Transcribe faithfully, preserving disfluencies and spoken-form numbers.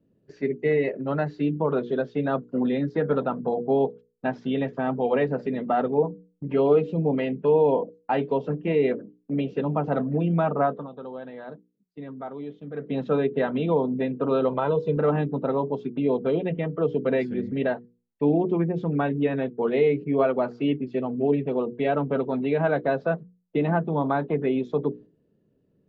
decir que no nací, por decirlo así, en la opulencia, pero tampoco nací en la extrema pobreza. Sin embargo, yo en su momento hay cosas que me hicieron pasar muy mal rato, no te lo voy a negar. Sin embargo, yo siempre pienso de que, amigo, dentro de lo malo siempre vas a encontrar algo positivo. Te doy un ejemplo super X. Sí, Mira, tú tuviste un mal día en el colegio, algo así, te hicieron bullying, te golpearon, pero cuando llegas a la casa, tienes a tu mamá que te hizo tu